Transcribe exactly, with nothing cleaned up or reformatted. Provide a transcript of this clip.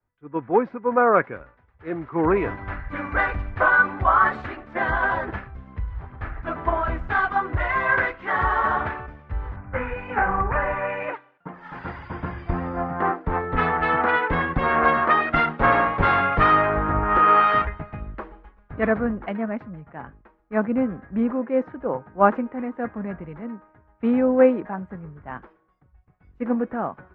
to the Voice of America in Korean. Direct from Washington, the Voice of America, V O A. 여러분 안녕하십니까? 여기는 미국의 수도 워싱턴에서 보내드리는 브이오에이 방송입니다. 지금부터